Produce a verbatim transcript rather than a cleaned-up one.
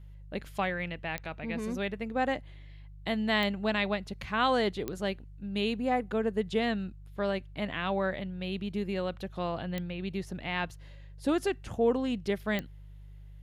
like firing it back up, I mm-hmm. guess is the way to think about it. And then when I went to college, it was like, maybe I'd go to the gym for like an hour and maybe do the elliptical and then maybe do some abs. So it's a totally different